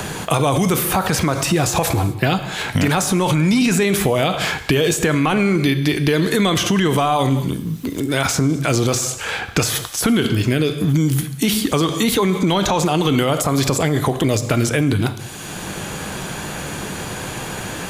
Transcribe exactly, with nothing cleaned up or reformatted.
Aber who the fuck ist Matthias Hoffmann? Ja? Ja. Den hast du noch nie gesehen vorher. Der ist der Mann, der, der immer im Studio war und also das, das zündet nicht. Ne? Ich, also ich und neuntausend andere Nerds haben sich das angeguckt und das, dann ist Ende. Ne?